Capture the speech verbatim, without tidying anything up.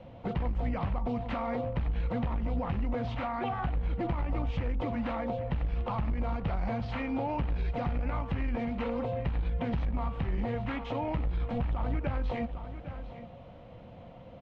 We come for you have a good time. We want you want you waistline. We want you shake your behind. I'm in a dancing mood, girl, and I'm feeling good. This is my favorite tune. What are you dancing?